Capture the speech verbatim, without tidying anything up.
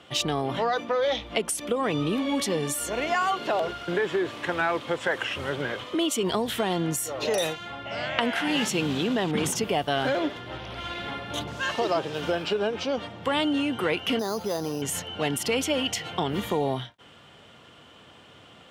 National. All right, Bowie. Exploring new waters. Rialto. This is canal perfection, isn't it? Meeting old friends. Cheers. And creating new memories together. Oh. Quite like an adventure, don't you? Brand new Great Canal Journeys. Wednesday at eight on four.